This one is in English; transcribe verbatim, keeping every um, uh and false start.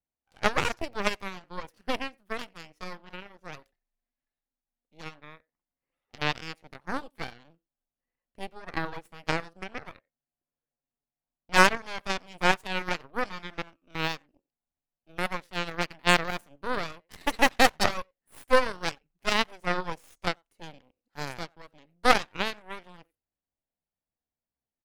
A lot of people hate Backstreet Boys. Here's the funny thing. So when I was like younger, and I answered the whole thing, people would always think I was my mother. Now I don't know if that means I sounded like a woman and my mother sounded like an adolescent boy, but still, like, that has always stuck to me, stuck with me. But I'm originally